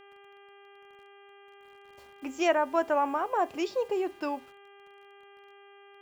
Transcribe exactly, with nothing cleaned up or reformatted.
где работала мама отличника youtube